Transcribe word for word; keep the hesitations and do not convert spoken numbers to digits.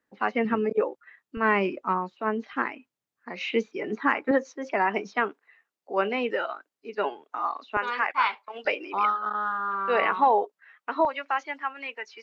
我发现他们有卖啊、呃、酸菜还是咸菜，就是吃起来很像国内的一种呃酸菜吧，东北那边的。对，然后然后我就发现他们那个其